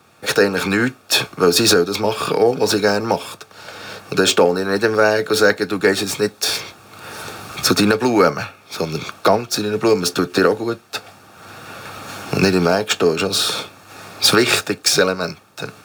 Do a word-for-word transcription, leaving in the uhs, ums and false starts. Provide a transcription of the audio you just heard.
eigentlich nichts, weil sie soll das machen, auch, was sie gerne macht. Und dann stehe ich nicht im Weg und sage, du gehst jetzt nicht zu deinen Blumen, sondern ganz zu deinen Blumen, es tut dir auch gut. Und nicht im Weg stehen, ist das ein wichtiges Element.